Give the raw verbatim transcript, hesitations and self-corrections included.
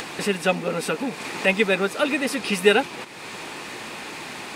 यसरी जम्प गर्न सकौँ। Thank you very much. अलिकति यसो खिचिदिएर